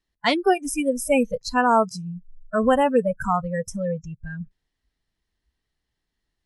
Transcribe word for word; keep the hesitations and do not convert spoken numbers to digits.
I'm going to see them safe at Chadalji, or whatever they call the artillery depot.